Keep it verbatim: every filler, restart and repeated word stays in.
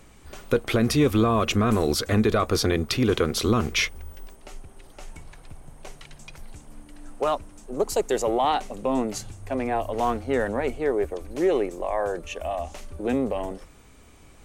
that plenty of large mammals ended up as an entelodont's lunch. Well, it looks like there's a lot of bones coming out along here, and right here we have a really large uh, limb bone.